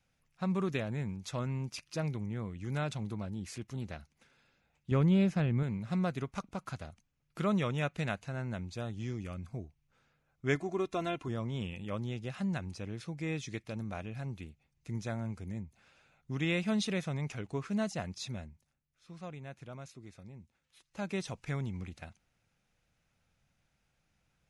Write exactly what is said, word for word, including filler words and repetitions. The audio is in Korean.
함부로 대하는 전 직장 동료 유나 정도만이 있을 뿐이다. 연희의 삶은 한마디로 팍팍하다. 그런 연희 앞에 나타난 남자 유연호. 외국으로 떠날 보영이 연희에게 한 남자를 소개해주겠다는 말을 한 뒤 등장한 그는 우리의 현실에서는 결코 흔하지 않지만 소설이나 드라마 속에서는 숱하게 접해온 인물이다.